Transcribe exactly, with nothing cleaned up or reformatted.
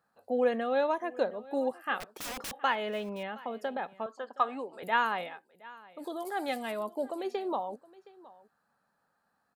กูเลยนะเว้ยว่าถ้าเกิดว่ากูหาทิ้งเขาไปอะไรเงี้ยเขาจะแบบเขาจะเขาอยู่ไม่ได้อะแล้วกูต้องทำยังไงวะกูก็ไม่ใช่หมอ